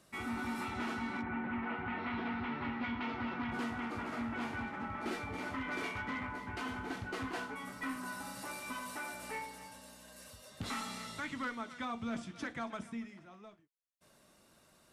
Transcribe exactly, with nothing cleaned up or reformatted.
Thank you very much. God bless you. Check out my C Ds. I love you.